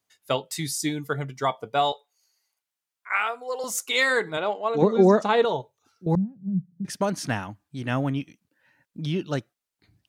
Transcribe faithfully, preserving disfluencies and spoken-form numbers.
felt too soon for him to drop the belt. I'm a little scared, and I don't want him or, to lose or, the title. Or six months now, you know, when you, you like,